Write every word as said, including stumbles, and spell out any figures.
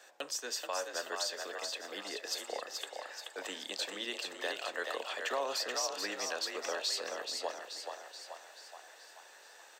Once this five-member cyclic intermediate is formed, the intermediate can then undergo hydrolysis, leaving us with our C Y M one.